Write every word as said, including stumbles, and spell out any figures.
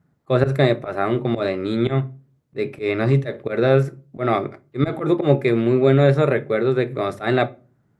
Cosas que me pasaron como de niño, de que no sé si te acuerdas, bueno, yo me acuerdo como que muy bueno de esos recuerdos de que cuando estaba en la